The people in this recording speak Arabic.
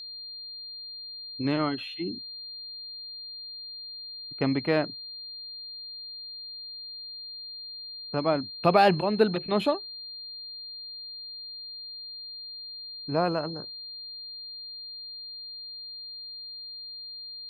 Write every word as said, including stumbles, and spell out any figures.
مية وعشرين. كان بكام؟ تبع تبع البندل ب اتناشر. لا لا لا.